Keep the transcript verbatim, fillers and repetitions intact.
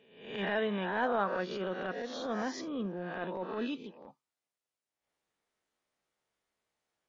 ha denegado a cualquier otra persona sin ningún cargo político.